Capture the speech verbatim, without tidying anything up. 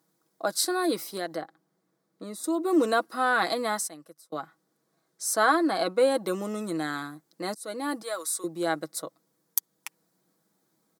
Ochena ye fiada. Nsuo be muna pa enya asenketewa. Saa na ebe ya demu no nyina. Nanso enya ade a osuo bia beto.